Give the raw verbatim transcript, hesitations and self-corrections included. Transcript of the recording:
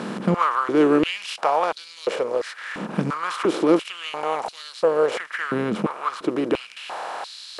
However, they remain stolid and motionless, and the mistress lives to be able to inquire from her superiors what was to be done.